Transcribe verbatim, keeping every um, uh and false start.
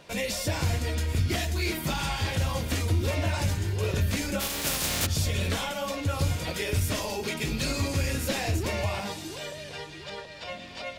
And it's shining, yet we fight on through the night. Well, if you don't know, shit, and I don't know, I guess all we can do is ask them why.